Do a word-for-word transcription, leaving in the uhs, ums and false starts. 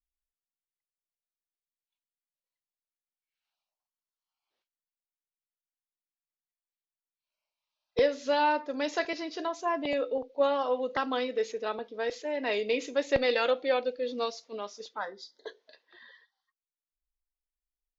Exato, mas só que a gente não sabe o qual, o tamanho desse drama que vai ser, né? E nem se vai ser melhor ou pior do que os nossos com nossos pais.